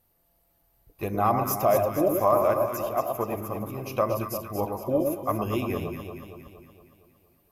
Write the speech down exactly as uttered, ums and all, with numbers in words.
Der Namensteil Hofer leitet sich ab von dem Familienstammsitz Burghof am Regen.